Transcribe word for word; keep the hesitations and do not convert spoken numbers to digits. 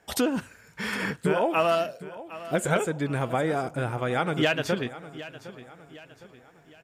Du auch? Aber, du auch? Also, hast du den Hawaii, äh, Hawaiianer gespielt? Ja, natürlich. Ja, natürlich. Ja, natürlich.